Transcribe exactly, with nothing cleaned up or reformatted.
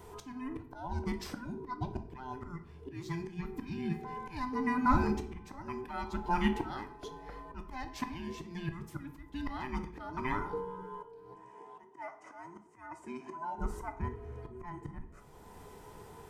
And all the true multiplier is only a thief, and the new known to determine gods of plenty times. But that changed in the year three fifty-nine of the Common Era. At that time, the Pharisee had all the second invented